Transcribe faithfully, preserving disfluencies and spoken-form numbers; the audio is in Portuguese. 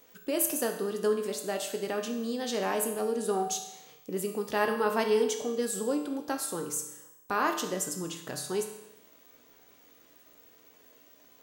por pesquisadores da Universidade Federal de Minas Gerais, em Belo Horizonte. Eles encontraram uma variante com dezoito mutações. Parte dessas modificações